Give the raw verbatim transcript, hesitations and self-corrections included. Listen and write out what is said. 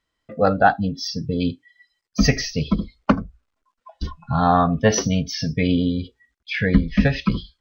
well, that needs to be sixty. Um, this needs to be three fifty.